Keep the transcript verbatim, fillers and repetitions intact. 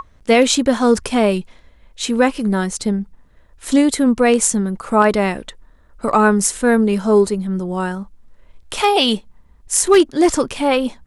There she beheld Kay. She recognized him, flew to embrace him and cried out, her arms firmly holding him the while. "Kay! Sweet little Kay!